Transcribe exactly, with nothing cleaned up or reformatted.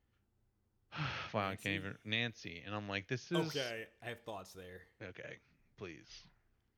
Wow, I can't even Nancy, and I'm like, this is okay. I have thoughts there. Okay, please.